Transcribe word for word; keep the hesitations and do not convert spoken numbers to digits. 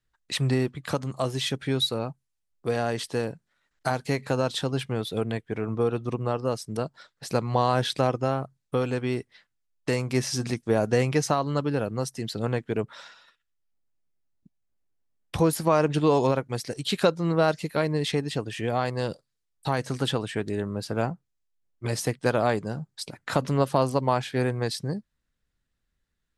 Şimdi bir kadın az iş yapıyorsa veya işte erkek kadar çalışmıyorsa, örnek veriyorum, böyle durumlarda aslında mesela maaşlarda böyle bir dengesizlik veya denge sağlanabilir abi. Nasıl diyeyim sana, örnek veriyorum. Pozitif ayrımcılık olarak mesela iki kadın ve erkek aynı şeyde çalışıyor. Aynı title'da çalışıyor diyelim mesela. Meslekleri aynı. Mesela kadına fazla maaş verilmesini